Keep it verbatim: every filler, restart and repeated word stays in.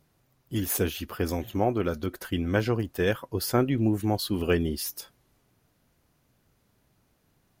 Il s'agit présentement de la doctrine majoritaire au sein du mouvement souverainiste.